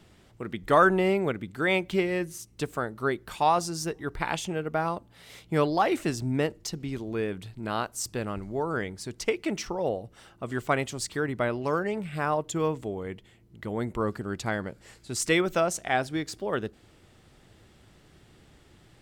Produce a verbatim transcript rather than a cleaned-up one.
Would it be gardening? Would it be grandkids? Different great causes that you're passionate about? You know, life is meant to be lived, not spent on worrying. So take control of your financial security by learning how to avoid going broke in retirement. So stay with us as we explore the